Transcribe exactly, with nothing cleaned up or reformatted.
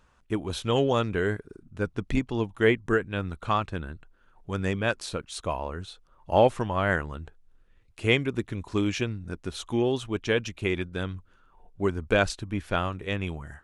It was no wonder that the people of Great Britain and the continent, when they met such scholars, all from Ireland, came to the conclusion that the schools which educated them were the best to be found anywhere.